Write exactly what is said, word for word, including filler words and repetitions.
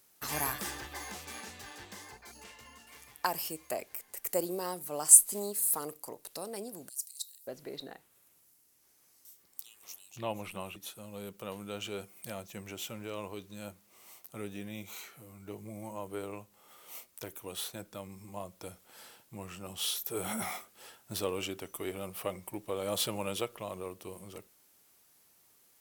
horách. Architekt, který má vlastní fanklub, to není vůbec běžné. běžné. No, možná říct, ale je pravda, že já tím, že jsem dělal hodně rodinných domů a vil, tak vlastně tam máte možnost založit takovýhle fanklub, ale já jsem ho nezakládal, to